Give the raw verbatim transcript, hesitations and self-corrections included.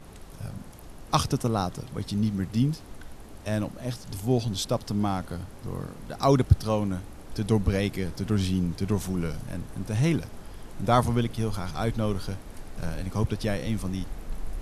uh, achter te laten wat je niet meer dient. En om echt de volgende stap te maken door de oude patronen te doorbreken, te doorzien, te doorvoelen en, en te helen. En daarvoor wil ik je heel graag uitnodigen. Uh, en ik hoop dat jij een van die